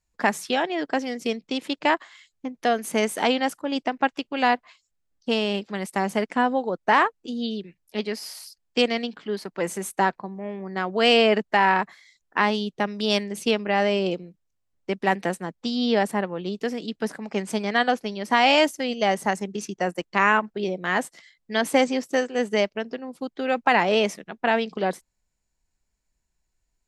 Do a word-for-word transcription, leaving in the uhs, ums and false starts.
educación y educación científica. Entonces, hay una escuelita en particular que, bueno, está cerca de Bogotá y ellos tienen incluso, pues está como una huerta, hay también siembra de, de plantas nativas, arbolitos, y pues como que enseñan a los niños a eso y les hacen visitas de campo y demás. No sé si a ustedes les dé de pronto en un futuro para eso, ¿no? Para vincularse.